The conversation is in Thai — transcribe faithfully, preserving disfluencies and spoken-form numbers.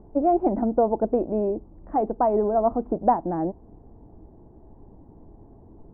นิกยังเห็นทำตัวปกติดีใครจะไปรู้แล้วว่าเขาคิดแบบนั้น